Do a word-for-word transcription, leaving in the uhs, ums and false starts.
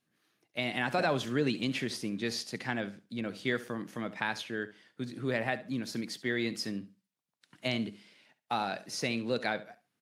And, and I thought that was really interesting, just to kind of, you know, hear from from a pastor who who had had, you know, some experience and and uh, saying, look, I